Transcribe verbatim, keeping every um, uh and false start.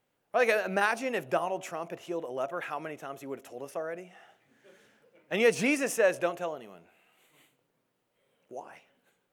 Like, imagine if Donald Trump had healed a leper, how many times he would have told us already? And yet Jesus says, don't tell anyone. Why?